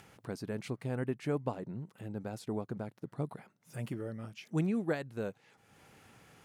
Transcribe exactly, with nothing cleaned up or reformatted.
presidential candidate Joe Biden. And Ambassador, welcome back to the program. Thank you very much. When you read the